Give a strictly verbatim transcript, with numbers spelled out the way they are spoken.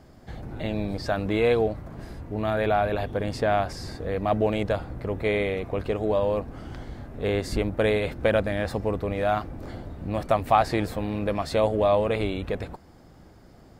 En San Diego, una de, la, de las experiencias eh, más bonitas. Creo que cualquier jugador eh, siempre espera tener esa oportunidad. No es tan fácil, son demasiados jugadores y que te